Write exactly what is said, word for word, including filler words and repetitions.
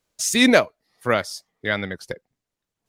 C note for us here on the mixtape.